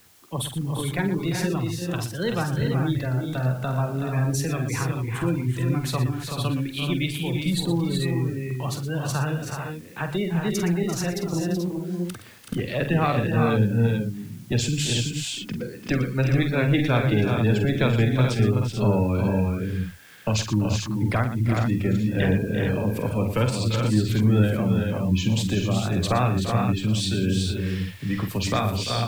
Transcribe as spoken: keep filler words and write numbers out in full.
og skulle gå i gang med det, selvom der stadig var en pandemi, der, der, der var ude i verden, selvom vi har en naturlig i Danmark, som, som ikke vidste, hvor de stod, øh, og så videre. Så har, så har, det, har det trængt ind og sat sig på nogen? Ja, det har det. Øh, jeg synes, jeg synes det, det, man skal helt, helt klart gælde. Jeg skulle ikke klart vente mig til at og skulle, og skulle i gang i gang igen. Ja, ja, og, og for det første, så skulle vi jo finde ud af, om, om vi synes, det var ansvarligt, om vi synes, øh, vi kunne få svar